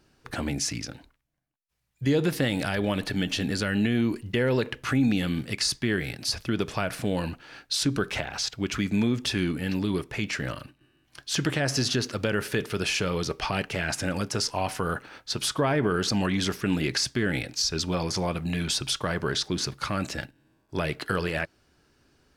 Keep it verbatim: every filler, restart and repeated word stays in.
coming season. The other thing I wanted to mention is our new Derelict Premium experience through the platform Supercast, which we've moved to in lieu of Patreon. Supercast is just a better fit for the show as a podcast, and it lets us offer subscribers a more user-friendly experience, as well as a lot of new subscriber-exclusive content, like early access